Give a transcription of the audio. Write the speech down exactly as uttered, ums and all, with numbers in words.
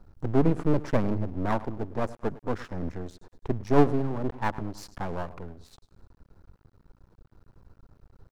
The beauty from the train had melted the desperate bushrangers to jovial and happy skylarkers.